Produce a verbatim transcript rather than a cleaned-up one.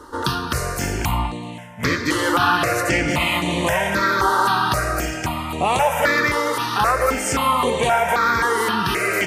Mit dir war es den Himmel auch wenn ich ab und zu dabei